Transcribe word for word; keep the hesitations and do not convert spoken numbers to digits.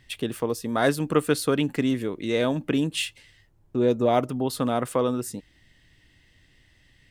acho que ele falou assim, mais um professor incrível. E é um print do Eduardo Bolsonaro falando assim.